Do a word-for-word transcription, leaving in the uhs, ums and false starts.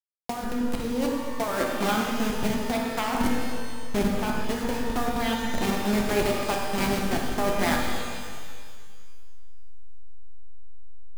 Modern tools for long-term insight costs, with subsystem programs and integrated cost management programs.